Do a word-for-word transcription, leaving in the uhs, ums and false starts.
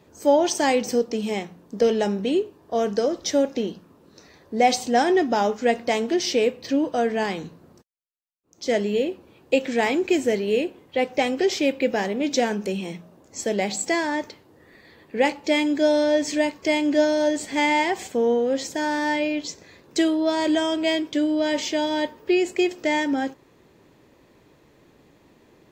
Four sides होती हैं, दो लंबी और दो छोटी। Let's learn about rectangle shape through a rhyme. चलिए एक राइम के जरिए रेक्टेंगल शेप के बारे में जानते हैं। So let's start. Rectangles, rectangles have four sides. Two are long and two are short. Please give them a